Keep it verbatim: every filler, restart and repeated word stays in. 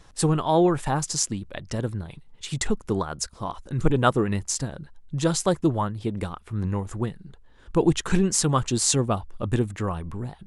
So when all were fast asleep at dead of night, she took the lad's cloth and put another in its stead, just like the one he had got from the north wind, but which couldn't so much as serve up a bit of dry bread.